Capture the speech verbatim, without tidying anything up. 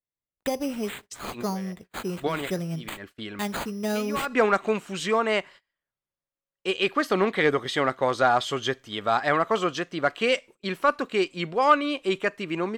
Debbie has strong feelings buoni for Gillian, nel film. And she knows... E io abbia una confusione, e, e questo non credo che sia una cosa soggettiva, è una cosa oggettiva, che il fatto che i buoni e i cattivi non mi